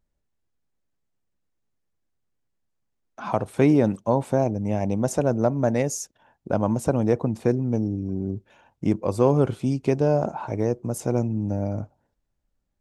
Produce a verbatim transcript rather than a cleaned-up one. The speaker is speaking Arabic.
حرفيا اه فعلا، يعني مثلا لما ناس، لما مثلا وليكن فيلم ال... يبقى ظاهر فيه كده حاجات مثلا